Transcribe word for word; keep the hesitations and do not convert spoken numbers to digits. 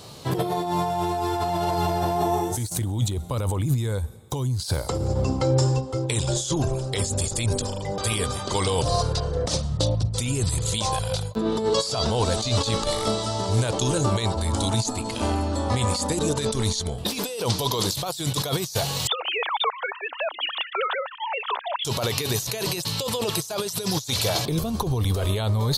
Distribuye para Bolivia Coinsa. El sur es distinto. Tiene color. Tiene vida. Zamora Chinchipe. Naturalmente turística. Ministerio de Turismo. Libera un poco de espacio en tu cabeza para que descargues todo lo que sabes de música. El Banco Bolivariano es